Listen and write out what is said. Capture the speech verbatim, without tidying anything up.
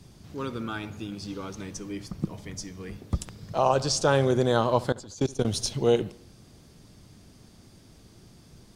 What are the main things you guys need to lift offensively? Uh, just staying within our offensive systems. We're